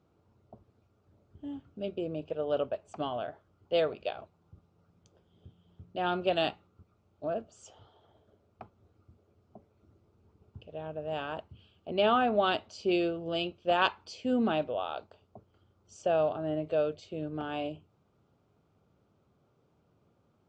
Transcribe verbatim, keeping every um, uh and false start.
Maybe make it a little bit smaller. There we go. Now I'm gonna, whoops, get out of that. And now I want to link that to my blog. So I'm going to go to my